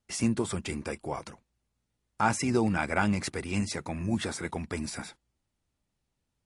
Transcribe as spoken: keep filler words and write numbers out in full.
novecientos ochenta y cuatro. Ha sido una gran experiencia con muchas recompensas.